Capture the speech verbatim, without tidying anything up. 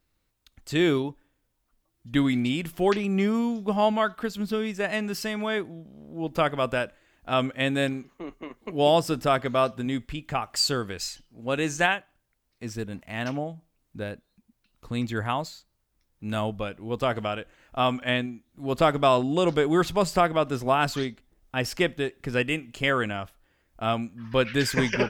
Two, do we need forty new Hallmark Christmas movies that end the same way? We'll talk about that. Um, and then we'll also talk about the new Peacock service. What is that? Is it an animal that cleans your house? No, but we'll talk about it. Um, and we'll talk about a little bit. We were supposed to talk about this last week. I skipped it because I didn't care enough. Um, but this week we'll,